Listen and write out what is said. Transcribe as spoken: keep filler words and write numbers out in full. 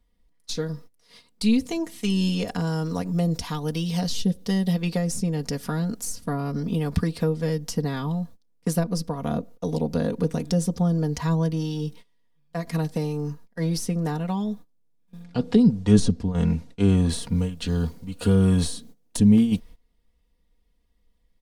Sure. Do you think the um, like mentality has shifted? Have you guys seen a difference from, you know, pre-COVID to now? Because that was brought up a little bit with like discipline, mentality, that kind of thing. Are you seeing that at all? I think discipline is major because to me,